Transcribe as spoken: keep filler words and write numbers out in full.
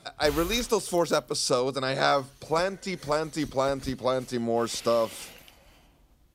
I released those four episodes, and I have plenty, plenty, plenty, plenty more stuff